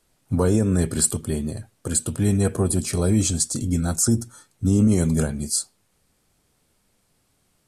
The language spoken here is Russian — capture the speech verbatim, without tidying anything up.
Военные преступления, преступления против человечности и геноцид не имеют границ.